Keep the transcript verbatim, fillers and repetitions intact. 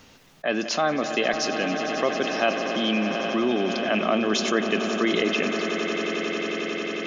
At the time of the accident, Prophet had been ruled an unrestricted free agent.